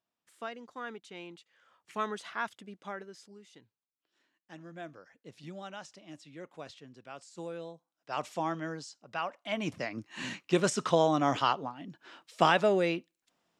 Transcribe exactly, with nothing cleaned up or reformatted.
fighting climate change, farmers have to be part of the solution. And remember, if you want us to answer your questions about soil, about farmers, about anything, give us a call on our hotline, five oh eight,